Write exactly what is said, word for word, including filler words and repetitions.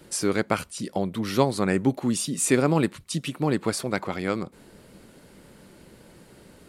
se répartit en douze genres, vous en avez beaucoup ici. C'est vraiment les, typiquement les poissons d'aquarium.